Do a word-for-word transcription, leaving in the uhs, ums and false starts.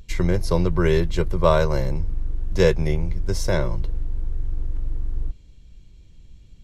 instruments on the bridge of the violin, deadening the sound.